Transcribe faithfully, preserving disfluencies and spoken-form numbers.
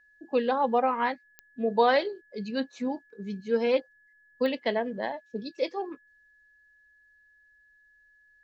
كلها عبارة عن موبايل، يوتيوب، فيديوهات، كل الكلام ده. فجيت لقيتهم